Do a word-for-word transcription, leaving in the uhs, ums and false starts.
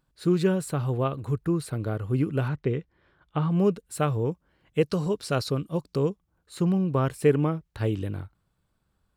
ᱥᱩᱡᱟ ᱥᱟᱦᱚᱣᱟᱜ ᱜᱷᱩᱴᱩ ᱥᱟᱸᱜᱷᱟᱨ ᱦᱩᱭᱩᱜ ᱞᱟᱦᱟᱛᱮ ᱟᱦᱚᱢᱚᱫ ᱥᱟᱦᱚ ᱮᱛᱚᱦᱚᱵ ᱥᱟᱥᱚᱱ ᱚᱠᱛᱚ ᱥᱩᱢᱩᱝ ᱵᱟᱨ ᱥᱮᱨᱢᱟ ᱛᱷᱟᱭᱤ ᱞᱮᱱᱟ ᱾